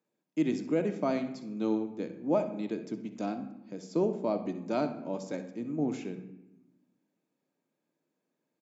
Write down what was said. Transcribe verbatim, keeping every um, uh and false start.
It is gratifying to know that what needed to be done has so far been done or set in motion.